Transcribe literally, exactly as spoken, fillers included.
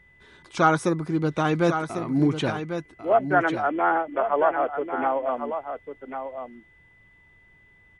چارەسەر بکری بە تایبەت موچە وازانم ئەمە بە هەڵا هاتوۆتە ناو ئەم